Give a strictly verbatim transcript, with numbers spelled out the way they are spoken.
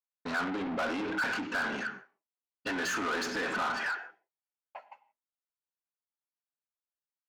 planeando invadir Aquitania, en el suroeste de Francia.